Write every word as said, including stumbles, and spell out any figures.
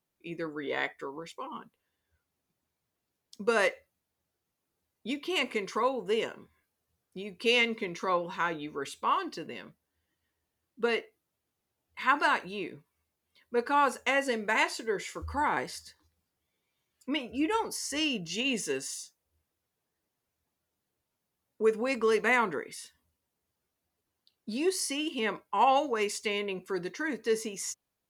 either react or respond. But you can't control them. You can control how you respond to them. But how about you? Because as ambassadors for Christ, I mean, you don't see Jesus with wiggly boundaries. You see him always standing for the truth. Does he